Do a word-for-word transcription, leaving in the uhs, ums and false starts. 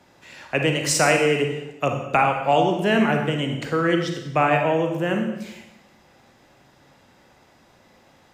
I've been excited about all of them. I've been encouraged by all of them.